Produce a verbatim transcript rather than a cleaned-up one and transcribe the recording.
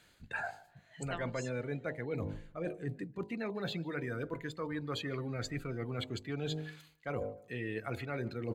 Una Estamos... campaña de renta que, bueno, a ver, eh, tiene alguna singularidad, ¿eh? Porque he estado viendo así algunas cifras y algunas cuestiones. Claro, eh, al final, entre lo